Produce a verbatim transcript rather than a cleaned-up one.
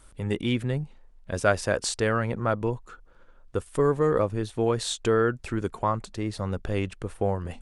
In the evening, as I sat staring at my book, the fervor of his voice stirred through the quantities on the page before me.